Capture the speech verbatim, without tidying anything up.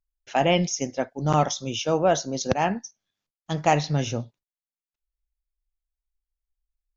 La diferència entre conhorts més joves i més grans encara és major.